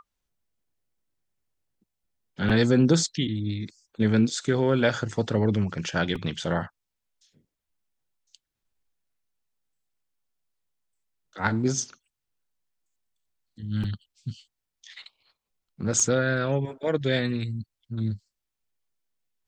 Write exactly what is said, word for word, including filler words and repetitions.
انا ليفاندوسكي ليفاندوسكي هو اللي اخر فتره برضو ما كانش عاجبني بصراحه. عجز. مم. بس آه، هو برضو يعني. مم.